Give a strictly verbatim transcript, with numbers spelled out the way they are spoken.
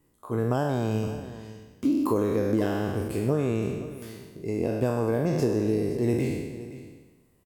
con le mani piccole che abbiamo, perché noi eh, abbiamo veramente delle, delle